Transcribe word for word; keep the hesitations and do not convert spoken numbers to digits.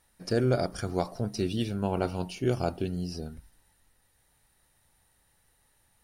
dit-elle après avoir conté vivement l'aventure à Denise.